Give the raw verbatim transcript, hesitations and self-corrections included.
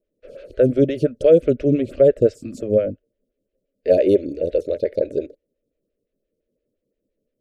dann würde ich einen Teufel tun, mich freitesten zu wollen. Ja, eben, das macht ja keinen Sinn.